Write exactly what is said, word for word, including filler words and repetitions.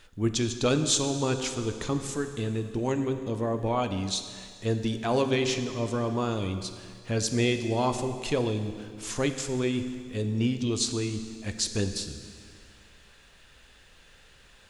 which has done so much for the comfort and adornment of our bodies and the elevation of our minds, has made lawful killing frightfully and needlessly expensive.